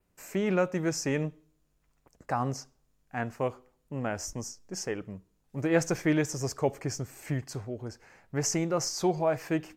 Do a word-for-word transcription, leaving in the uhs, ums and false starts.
Fehler, die wir sehen, ganz einfach und meistens dieselben. Und der erste Fehler ist, dass das Kopfkissen viel zu hoch ist. Wir sehen das so häufig